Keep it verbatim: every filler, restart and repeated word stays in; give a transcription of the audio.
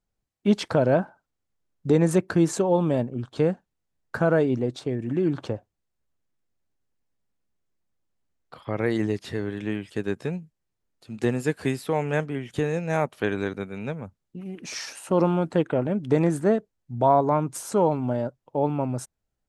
İç kara, denize kıyısı olmayan ülke, kara ile çevrili ülke. Kara ile çevrili ülke dedin. Şimdi denize kıyısı olmayan bir ülkeye ne ad verilir dedin değil mi? Şu sorumu tekrarlayayım. Denizle bağlantısı olmaya olmaması.